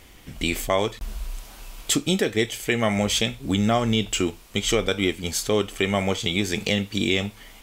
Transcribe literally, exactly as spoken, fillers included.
default. To integrate Framer Motion, we now need to make sure that we have installed Framer Motion using npm